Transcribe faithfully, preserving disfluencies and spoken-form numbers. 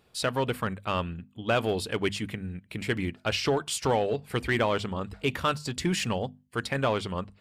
several different um, levels at which you can contribute. A short stroll for three dollars a month, a constitutional for ten dollars a month,